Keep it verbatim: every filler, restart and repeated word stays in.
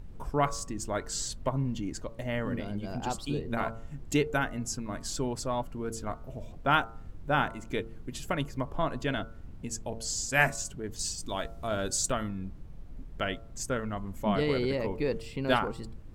crust is like spongy, it's got air in no, it, and you no, can just eat that, not. dip that in some like sauce afterwards. You're like, oh, that that is good. Which is funny because my partner Jenna is obsessed with like uh, stone baked, stone oven fired, yeah, whatever yeah, they're called. Good. She knows that, what she's